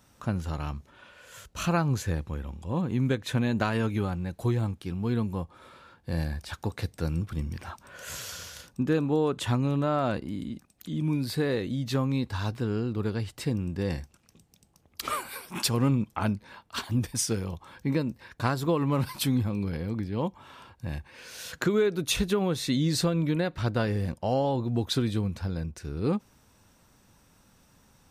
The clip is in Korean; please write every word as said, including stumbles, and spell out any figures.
한 사람, 파랑새 뭐 이런 거, 임백천의 나 여기 왔네, 고향길 뭐 이런 거 예, 작곡했던 분입니다. 근데 뭐 장은아, 이, 이문세, 이정희 다들 노래가 히트했는데 저는 안, 안 됐어요. 그러니까 가수가 얼마나 중요한 거예요. 그죠? 네. 그 외에도 최정호 씨, 이선균의 바다여행. 어, 그 목소리 좋은 탤런트.